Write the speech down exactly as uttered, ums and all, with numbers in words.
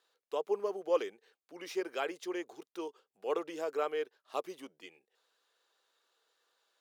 তপনবাবু বলেন, পুলিশের গাড়ি চড়ে ঘুরত বড়ডিহা গ্রামের হাফিজ উদ্দিন।